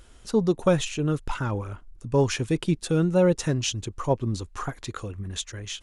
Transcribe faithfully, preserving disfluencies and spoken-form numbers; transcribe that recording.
settled the question of power, the Bolsheviki turned their attention to problems of practical administration.